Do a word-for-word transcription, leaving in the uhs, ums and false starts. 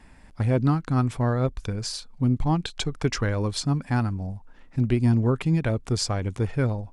I had not gone far up this when Pont took the trail of some animal and began working it up the side of the hill.